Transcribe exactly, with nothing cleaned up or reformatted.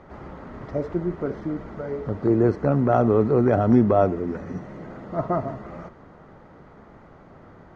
It has to be perceived by. तो election बाद होते होते हम ही बाद हो जाएंगे.